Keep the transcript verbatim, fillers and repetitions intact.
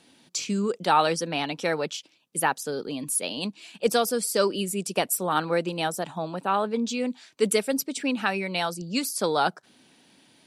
two dollars a manicure, which is absolutely insane. It's also so easy to get salon-worthy nails at home with Olive and June. The difference between how your nails used to look